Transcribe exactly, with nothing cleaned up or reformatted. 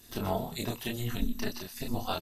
et d'obtenir une tête fémorale.